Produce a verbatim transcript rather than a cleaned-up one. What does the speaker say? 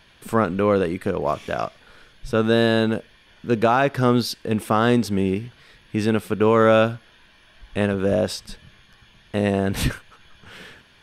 front door that you could have walked out. So then the guy comes and finds me. He's in a fedora and a vest, and